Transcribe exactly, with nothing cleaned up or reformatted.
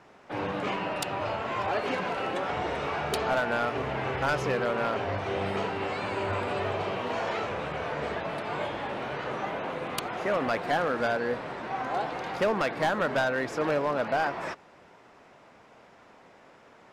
I don't know. Honestly, I don't know. Killing my camera battery. What? Killing my camera battery. So many long at bats.